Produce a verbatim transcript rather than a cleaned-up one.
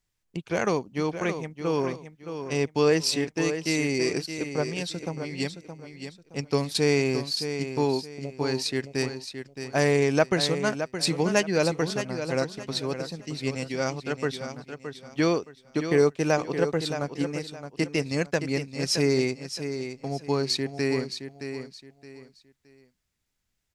Y claro, yo por ejemplo eh, puedo decirte que es- eh, para mí eso está muy bien. Entonces, tipo, ¿cómo puedo decirte? Eh, la persona, si vos le ayudas a la persona, ¿verdad? Tipo, si vos te sentís bien y ayudas a otra persona, yo, yo creo que la otra persona tiene que tener también ese, ¿cómo puedo decirte?